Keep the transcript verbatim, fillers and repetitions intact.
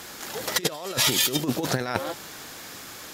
Khi đó là Thủ tướng Vương quốc Thái Lan.